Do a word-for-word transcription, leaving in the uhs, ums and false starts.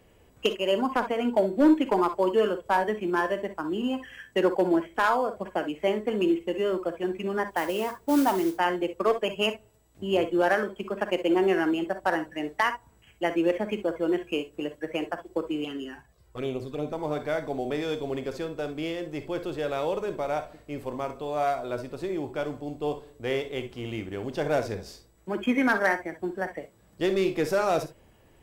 que queremos hacer en conjunto y con apoyo de los padres y madres de familia, pero como Estado de Costarricense, el Ministerio de Educación tiene una tarea fundamental de proteger y ayudar a los chicos a que tengan herramientas para enfrentar las diversas situaciones que, que les presenta su cotidianidad. Bueno, y nosotros estamos acá como medio de comunicación también dispuestos y a la orden para informar toda la situación y buscar un punto de equilibrio. Muchas gracias. Muchísimas gracias, un placer. Jamie Quesada.